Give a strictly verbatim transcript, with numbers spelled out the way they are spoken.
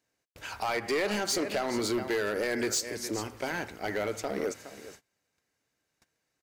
I did have some Kalamazoo beer, and it's it's not bad, I gotta tell you.